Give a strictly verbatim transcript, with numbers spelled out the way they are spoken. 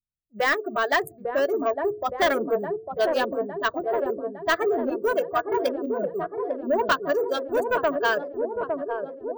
Bank balance ବିଷୟରେ ମୋତେ ପଚାରନ୍ତୁ ଯଦି ଆପଣ ଚାହୁଁଛନ୍ତି ତାହେଲେ ନିଜରେ କଥା ଲେଖି ନିଅନ୍ତୁ। ମୋ ପାଖରେ ଯଥେଷ୍ଟ ଟଙ୍କା ଅଛି।